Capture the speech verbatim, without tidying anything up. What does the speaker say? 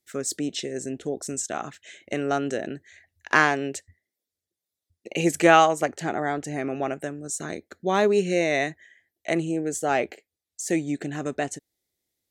for speeches and talks and stuff in London, and his girls like turned around to him, and one of them was like, "Why are we here?" And he was like, "So you can have a better..."